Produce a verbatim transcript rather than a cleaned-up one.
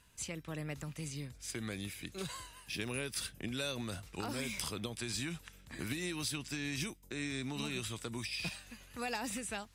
Ciel pour les mettre dans tes yeux. C'est magnifique. J'aimerais être une larme pour oh mettre oui. dans tes yeux, vivre sur tes joues et mourir mmh. sur ta bouche. Voilà, c'est ça.